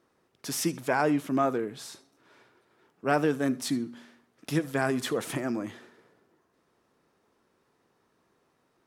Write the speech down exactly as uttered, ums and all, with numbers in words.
to seek value from others rather than to give value to our family.